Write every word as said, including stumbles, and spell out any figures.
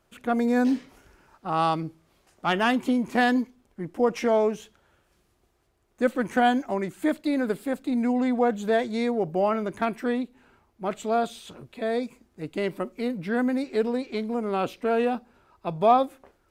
coming in. Um, by nineteen ten, report shows different trend. Only fifteen of the fifty newlyweds that year were born in the country, much less, okay? They came from in Germany, Italy, England, and Australia. Above,